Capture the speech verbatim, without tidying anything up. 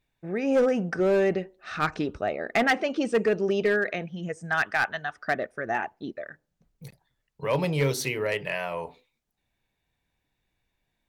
really good hockey player. And I think he's a good leader, and he has not gotten enough credit for that either. Roman Josi right now